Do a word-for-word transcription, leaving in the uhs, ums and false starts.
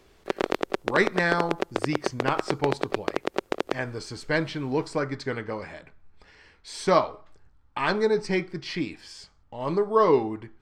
Right now, Zeke's not supposed to play, and the suspension looks like it's going to go ahead. So, I'm going to take the Chiefs on the road